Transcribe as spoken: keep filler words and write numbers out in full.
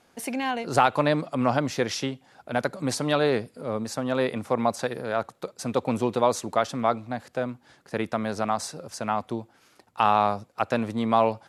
signály? Zákon je mnohem širší. Ne, tak my jsme měli, my jsme měli informace, já to, jsem to konzultoval s Lukášem Wagenknechtem, který tam je za nás v Senátu, a, a ten vnímal